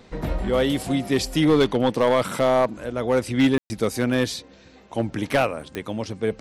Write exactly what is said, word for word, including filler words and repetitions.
Yo ahí fui testigo de cómo trabaja la Guardia Civil en situaciones complicadas, de cómo se prepara